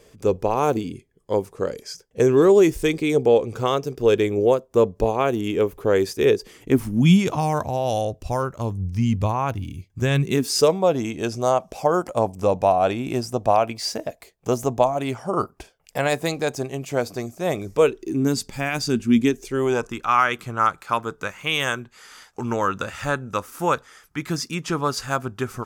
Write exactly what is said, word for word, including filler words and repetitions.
the body of Christ, and really thinking about and contemplating what the body of Christ is. If we are all part of the body, then if somebody is not part of the body, is the body sick? Does the body hurt? And I think that's an interesting thing. But in this passage, we get through that the eye cannot covet the hand, nor the head the foot, because each of us have a different